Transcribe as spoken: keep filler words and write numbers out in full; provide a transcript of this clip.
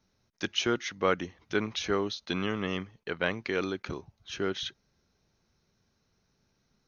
The church body then chose the new name Evangelical Church